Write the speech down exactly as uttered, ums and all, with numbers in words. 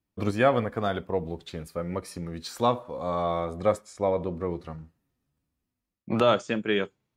Друзья, вы на канале про блокчейн. С вами Максим и Вячеслав. Здравствуйте, Слава, доброе утро. Да, всем привет.